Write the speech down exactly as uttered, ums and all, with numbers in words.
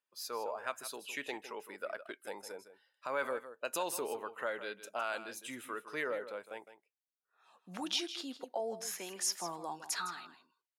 So I have this old shooting trophy that I put things in. However, that's also overcrowded and is due for a clear out, I think. Would you keep old things for a long time?